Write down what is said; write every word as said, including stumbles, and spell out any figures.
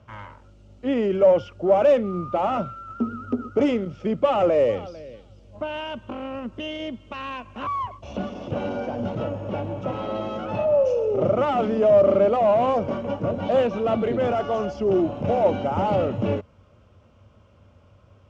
Y los cuarenta principales. Radio Reloj es la primera con su vocal.